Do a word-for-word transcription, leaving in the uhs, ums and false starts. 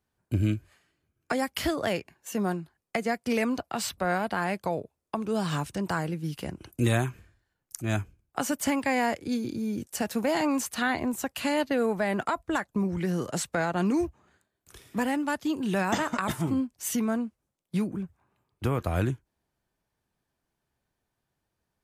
Mm-hmm. Og jeg er ked af, Simon, at jeg glemte at spørge dig i går, om du havde haft en dejlig weekend. Ja, ja. Og så tænker jeg, i, i tatoveringens tegn, så kan det jo være en oplagt mulighed at spørge dig nu. Hvordan var din lørdag aften, Simon Juhl? Det var dejligt.